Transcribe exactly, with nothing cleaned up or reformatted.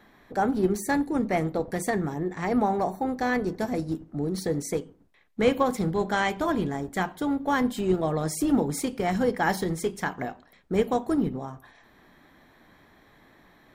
感染新冠病毒嘅新聞喺網絡空間亦都係熱門訊息。美國情報界多年嚟集中關注俄羅斯模式嘅虛假信息策略。美國官員話，